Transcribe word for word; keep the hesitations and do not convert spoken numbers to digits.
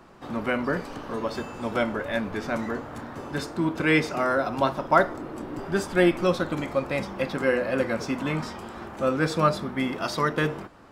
November, or was it November and December. These two trays are a month apart. This tray closer to me contains Echeveria elegans seedlings, while this ones would be assorted.